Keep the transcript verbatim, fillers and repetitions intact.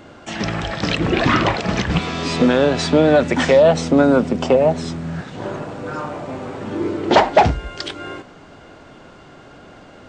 Smooth, smooth at the cast, smooth at the cast.